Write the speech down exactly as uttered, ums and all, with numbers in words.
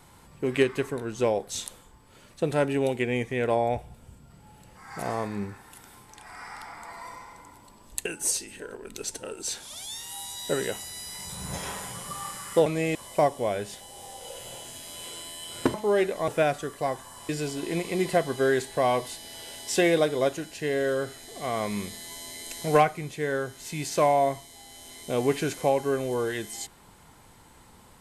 you'll get different results. Sometimes you won't get anything at all. Um, let's see here what this does. There we go. On the clockwise. Operate on faster clock. This is any, any type of various props. Say like electric chair, um, rocking chair, seesaw, uh, witch's cauldron, where it's